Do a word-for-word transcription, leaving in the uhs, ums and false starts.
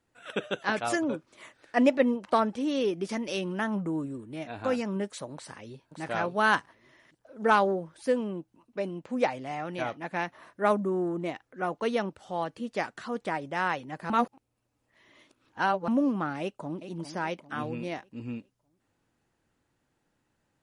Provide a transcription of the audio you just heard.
อ่าซึ่งอันนี้เป็นตอนที่ดิฉันเองนั่งดูอยู่เนี่ยก็ยังนึกสงสัยนะคะว่าเราซึ่งเป็นผู้ใหญ่แล้วเนี่ยนะคะเราดูเนี่ยเราก็ยังพอที่จะเข้าใจได้นะคะมุ่งหมายของ Inside Out เนี่ย